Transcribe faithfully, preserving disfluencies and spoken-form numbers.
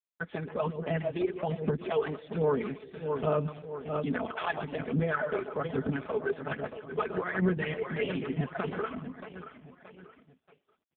as vehicles for telling stories of, you know, I don't think America, of course, they're going to focus on, but wherever they, they have come from.